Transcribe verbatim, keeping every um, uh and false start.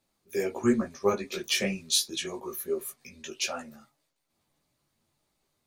The agreement radically changed the geography of Indochina.